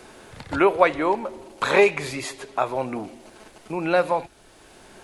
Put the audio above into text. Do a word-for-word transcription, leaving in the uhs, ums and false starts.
Le royaume préexiste avant nous. Nous ne l'inventons pas.